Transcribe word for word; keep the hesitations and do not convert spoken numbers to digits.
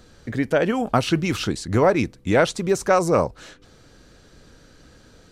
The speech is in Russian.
Секретарю, ошибившись, говорит: я ж тебе сказал.